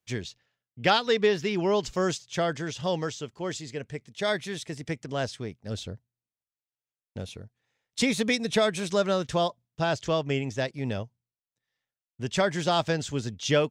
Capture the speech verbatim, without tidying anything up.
Chargers. Gottlieb is the world's first Chargers homer, so of course he's going to pick the Chargers because he picked them last week. No, sir. No, sir. Chiefs have beaten the Chargers eleven out of the twelve, past twelve meetings, that you know. The Chargers offense was a joke